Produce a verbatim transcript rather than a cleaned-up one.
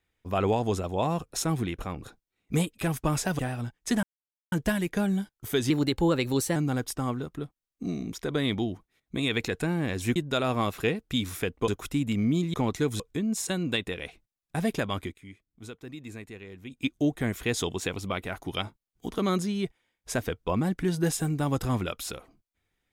valoir vos avoirs sans vous les prendre. Mais quand vous pensez à vos cartes, tu sais, dans, dans le temps à l'école, là, vous faisiez vos dépôts avec vos scènes dans la petite enveloppe. Là. Hum, c'était bien beau. Mais avec le temps, à huit dollars en frais, puis vous ne faites pas de coûter des milliers de comptes-là, vous avez une scène d'intérêt. Avec la Banque Q, vous obtenez des intérêts élevés et aucun frais sur vos services bancaires courants. Autrement dit, ça fait pas mal plus de scènes dans votre enveloppe, ça.